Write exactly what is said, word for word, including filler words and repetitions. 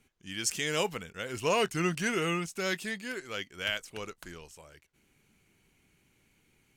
You just can't open it, right? It's locked. I don't get it. I don't understand. I can't get it. Like, that's what it feels like.